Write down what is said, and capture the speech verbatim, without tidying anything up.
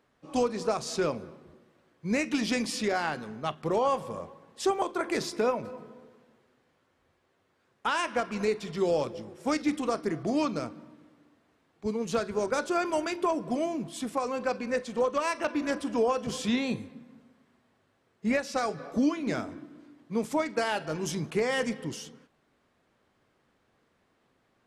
Autores da ação negligenciaram na prova, isso é uma outra questão. Há gabinete de ódio. Foi dito na tribuna, por um dos advogados, em momento algum se falou em gabinete do ódio. Há gabinete do ódio, sim. E essa alcunha não foi dada nos inquéritos,